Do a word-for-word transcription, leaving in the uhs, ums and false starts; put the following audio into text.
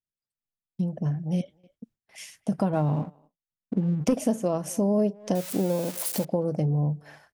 なんかね、だから、うん、テキサスはそういったのところでも、